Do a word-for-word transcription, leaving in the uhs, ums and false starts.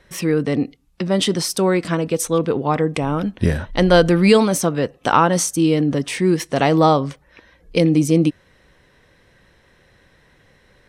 through, then eventually the story kind of gets a little bit watered down. Yeah. And the, the realness of it, the honesty and the truth that I love in these indie